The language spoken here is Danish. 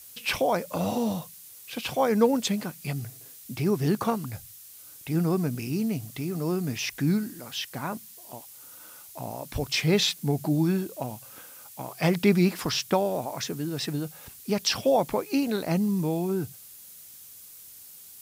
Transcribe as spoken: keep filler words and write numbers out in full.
tror jeg, åh, så tror jeg, at nogen tænker, jamen, det er jo vedkommende. Det er jo noget med mening. Det er jo noget med skyld og skam og, og protest mod Gud og, og alt det, vi ikke forstår og så videre og så videre. Jeg tror på en eller anden måde,